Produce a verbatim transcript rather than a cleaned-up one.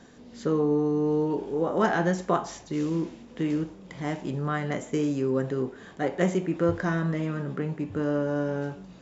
so what what other sports do you do you have in mind let's say you want to like let's say people come then you want to bring people